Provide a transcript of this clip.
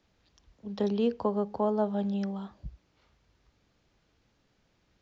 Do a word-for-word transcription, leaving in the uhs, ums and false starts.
удали кока кола ванила